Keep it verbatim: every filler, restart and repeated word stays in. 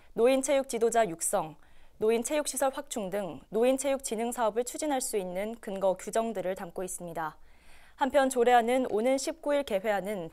노인체육 지도자 육성, 노인체육시설 확충 등 노인체육 진흥 사업을 추진할 수 있는 근거 규정들을 담고 있습니다. 한편 조례안은 오는 십구 일 개회하는